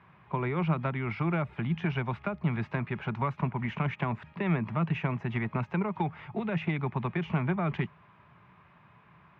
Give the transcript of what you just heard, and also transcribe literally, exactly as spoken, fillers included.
Kolejorza Dariusz Żuraw liczy, że w ostatnim występie przed własną publicznością w tym dwa tysiące dziewiętnastym roku uda się jego podopiecznym wywalczyć